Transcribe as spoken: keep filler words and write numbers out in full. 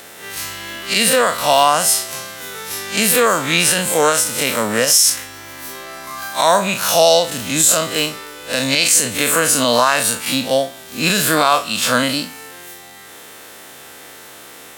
Is there a cause? Is there a reason for us to take a risk? Are we called to do something that makes a difference in the lives of people, even throughout eternity?